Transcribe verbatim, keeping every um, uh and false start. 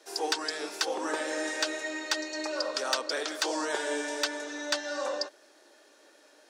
For real, for real. Yeah, baby, for real.